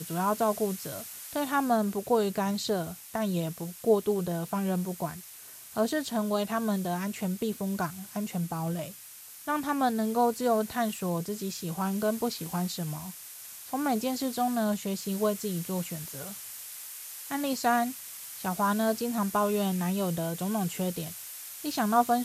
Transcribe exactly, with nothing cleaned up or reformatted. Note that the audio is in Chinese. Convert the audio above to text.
主要照顾者对他们不过于干涉，但也不过度的放任不管，而是成为他们的安全避风港、安全堡垒，让他们能够自由探索自己喜欢跟不喜欢什么，从每件事中呢学习为自己做选择。案例三，小华呢经常抱怨男友的种种缺点，一想到分